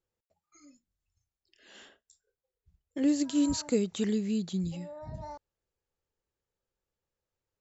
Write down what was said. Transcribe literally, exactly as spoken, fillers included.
лезгинское телевидение